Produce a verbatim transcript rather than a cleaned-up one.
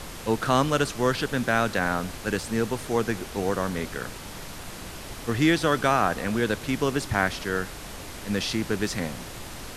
O come, let us worship and bow down. Let us kneel before the Lord our Maker. For he is our God, and we are the people of his pasture and the sheep of his hand.